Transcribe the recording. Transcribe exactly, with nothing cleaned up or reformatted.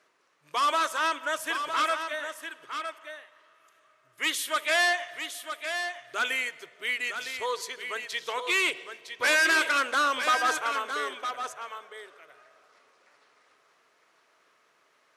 बाबा साहब न सिर्फ भारत के न सिर्फ भारत के विश्व के विश्व के दलित पीड़ित शोषित वंचितों की प्रेरणा का नाम बाबा साहब बाबा साहब अम्बेडकर।